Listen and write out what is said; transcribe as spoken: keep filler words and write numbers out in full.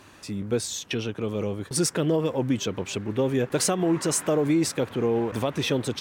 i bez ścieżek rowerowych, zyska nowe oblicze po przebudowie. Tak samo ulica Starowiejska, którą w dwa tysiące